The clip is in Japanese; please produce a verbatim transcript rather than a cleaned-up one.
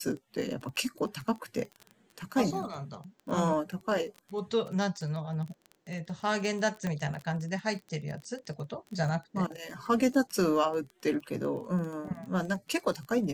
ツってやっぱ結構高くて、高いね。あ、そうなんだ。ああ、高い。ボト、なんつうのあの、えっと、ハーゲンダッツみたいな感じで入ってるやつってことじゃなくて。まあね、ハーゲンダッツは売ってるけど、うん。うん、まあなんか結構高いんだ